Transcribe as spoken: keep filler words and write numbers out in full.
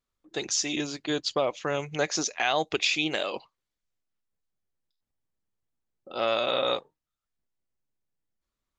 I think C is a good spot for him. Next is Al Pacino. Uh,